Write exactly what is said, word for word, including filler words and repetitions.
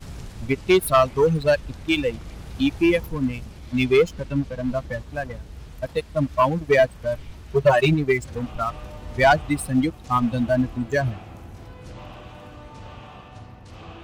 ਵਿੱਤੀ ਸਾਲ ਦੋ ਹਜ਼ਾਰ ਇੱਕੀ ਲਈ ਈ ਪੀ ਐਫ ਓ ਨੇ ਨਿਵੇਸ਼ ਖਤਮ ਕਰਨ ਦਾ ਫੈਸਲਾ ਲਿਆ ਅਤੇ ਕੰਪਾਊਂਡ ਵਿਆਜ ਦਰ ਉਧਾਰੀ ਨਿਵੇਸ਼ ਤੋਂ ਪ੍ਰਾਪਤ ਵਿਆਜ ਦੀ ਸੰਯੁਕਤ ਆਮਦਨ ਦਾ ਨਤੀਜਾ ਹੈ।